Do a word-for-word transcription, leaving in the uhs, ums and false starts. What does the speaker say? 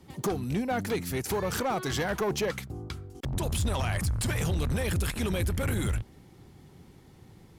Kom nu naar QuickFit voor een gratis airco-check. Topsnelheid tweehonderdnegentig kilometer per uur.